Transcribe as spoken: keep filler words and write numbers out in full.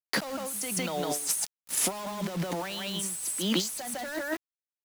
code signals from the brain speech center